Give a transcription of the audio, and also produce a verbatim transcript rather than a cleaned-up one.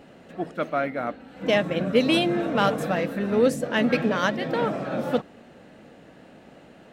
Spruch dabei gehabt. Der Wendelin war zweifellos ein Begnadeter.